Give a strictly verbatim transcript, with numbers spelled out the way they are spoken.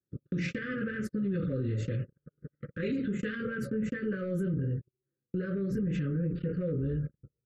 تو شهر بس کنیم یا خارج شهر. اگه تو شهر بس کنیم شهر لوازم داره، لوازمش هم کتابه